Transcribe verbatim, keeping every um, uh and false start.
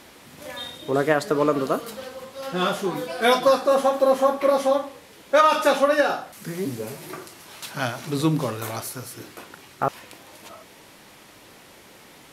ওনাকে আসতে বলেন দাদা। হ্যাঁ আসুন। সতেরো সতেরো সব এ বাচ্চা সরে যা। হ্যাঁ জুম করে আস্তে আস্তে।